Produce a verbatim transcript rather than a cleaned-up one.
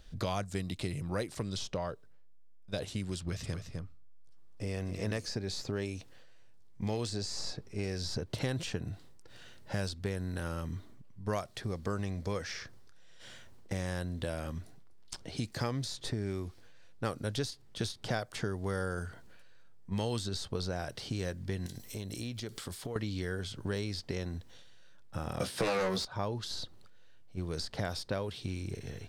God vindicated him right from the start that he was with him. With him. And in Exodus three, Moses' attention has been um, brought to a burning bush. And um, he comes to, now, now just, just capture where Moses was at. He had been in Egypt for forty years, raised in uh, Pharaoh's house. He was cast out. He